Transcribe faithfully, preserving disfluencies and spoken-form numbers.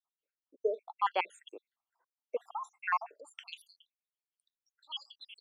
with Audacity. The first part is